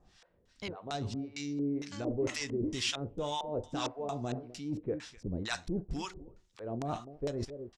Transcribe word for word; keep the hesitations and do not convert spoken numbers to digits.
la magie, la beauté de ses chansons, sa voix magnifique. Il a tout pour vraiment faire